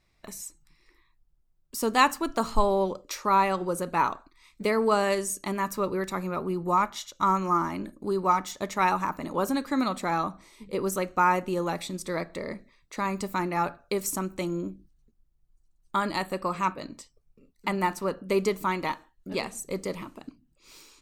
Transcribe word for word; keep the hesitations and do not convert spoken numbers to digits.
this. So that's what the whole trial was about. There was, and that's what we were talking about, we watched online, we watched a trial happen. It wasn't a criminal trial. It was like by the elections director trying to find out if something unethical happened. And that's what they did find out. Okay. Yes, it did happen.